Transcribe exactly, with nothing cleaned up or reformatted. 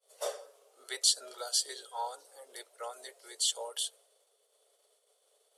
with sunglasses on and apron with shorts.